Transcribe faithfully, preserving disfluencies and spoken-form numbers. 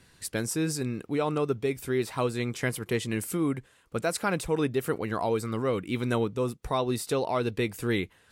expenses. And we all know the big three is housing, transportation, and food, but that's kind of totally different when you're always on the road, even though those probably still are the big three.